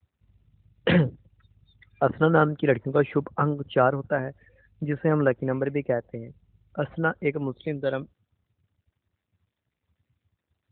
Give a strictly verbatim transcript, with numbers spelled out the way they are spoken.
असना नाम की लड़कियों का शुभ अंक चार होता है, जिसे हम लकी नंबर भी कहते हैं। असना एक मुस्लिम धर्म